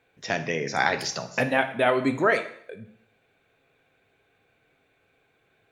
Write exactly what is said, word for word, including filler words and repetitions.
ten days. I just don't think. And that, that would be great.